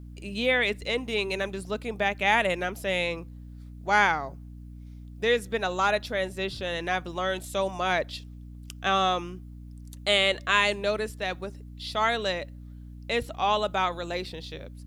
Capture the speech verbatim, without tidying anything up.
year is ending and I'm just looking back at it and I'm saying, wow, there's been a lot of transition and I've learned so much. Um, and I noticed that with Charlotte, it's all about relationships.